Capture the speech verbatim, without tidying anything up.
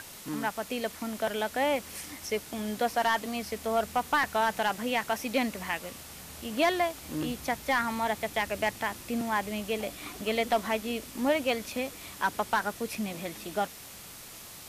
हमरा पति ले फोन करलकै से दोसर आदमी से तोहर पापा का तोरा भैया का एक्सीडेंट भए गेल ई गेले ई चाचा हमारा चाचा के बेटा तीनों आदमी गेले गेले तो भाईजी मर गेल छे आ पापा का कुछ नहीं भेल छी।